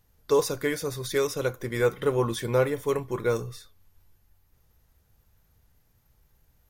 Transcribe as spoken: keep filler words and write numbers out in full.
Todos aquellos asociados a la actividad revolucionaria fueron purgados.